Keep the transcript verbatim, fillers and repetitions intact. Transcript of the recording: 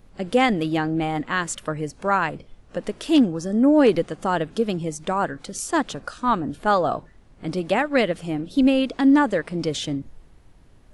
Again the young man asked for his bride, but the king was annoyed at the thought of giving his daughter to such a common fellow, and to get rid of him he made another condition.